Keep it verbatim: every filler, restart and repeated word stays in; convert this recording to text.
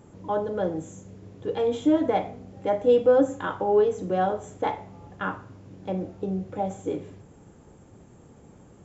ornaments to ensure that their tables are always well set up and impressive